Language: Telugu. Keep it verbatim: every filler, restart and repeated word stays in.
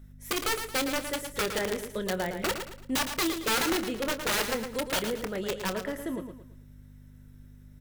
సిటస్ ఇన్వర్సెస్ టోటాలిస్ ఉన్నవారిలో నొప్పి ఎడమ దిగువ క్వాడ్రంట్కు పరిమితమయ్యే అవకాశం ఉంది.